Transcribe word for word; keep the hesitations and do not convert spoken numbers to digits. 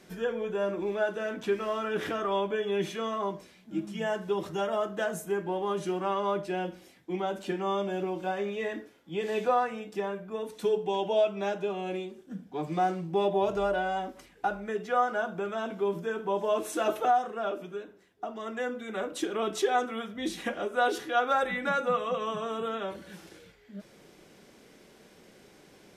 بودن اومدن کنار خرابه شام، یکی از دخترات دست باباشو رها کرد، اومد کنار رقیه یه نگاهی کرد، گفت تو بابا نداری؟ گفت من بابا دارم. عمه جانم به من گفته بابا سفر رفته، اما نمیدونم چرا چند روز میشه ازش خبری ندارم.